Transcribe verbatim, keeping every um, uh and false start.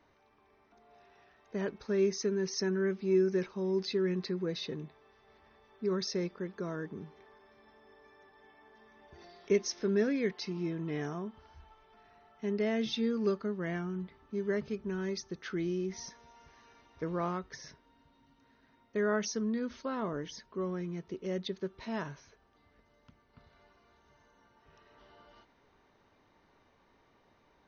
That place in the center of you that holds your intuition, your sacred garden. It's familiar to you now, and as you look around, you recognize the trees, the rocks. There are some new flowers growing at the edge of the path.